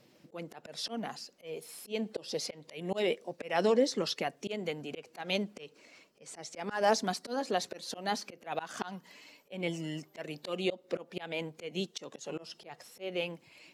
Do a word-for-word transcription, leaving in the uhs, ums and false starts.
cincuenta personas, eh, ciento sesenta y nueve operadores los que atienden directamente esas llamadas, más todas las personas que trabajan en el territorio propiamente dicho, que son los que acceden